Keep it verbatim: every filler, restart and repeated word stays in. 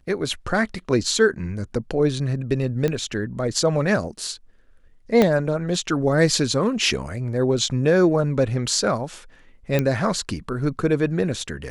It was practically certain that the poison had been administered by someone else, and on Mister Weiss's own showing there was no one but himself and the housekeeper who could have administered it.